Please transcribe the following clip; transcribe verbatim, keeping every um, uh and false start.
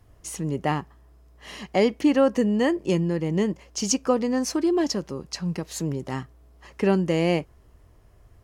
있습니다. 엘피로 듣는 옛 노래는 지직거리는 소리마저도 정겹습니다. 그런데